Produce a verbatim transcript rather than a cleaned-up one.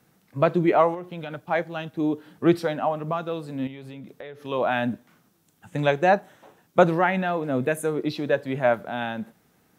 But we are working on a pipeline to retrain our models, you know, using Airflow and things like that. But right now, you know, that's the issue that we have. And